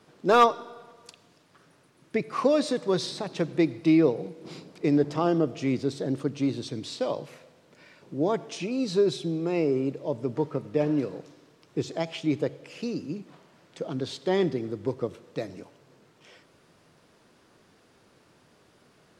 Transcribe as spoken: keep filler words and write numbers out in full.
Now, because it was such a big deal in the time of Jesus and for Jesus himself, what Jesus made of the book of Daniel is actually the key to understanding the book of Daniel.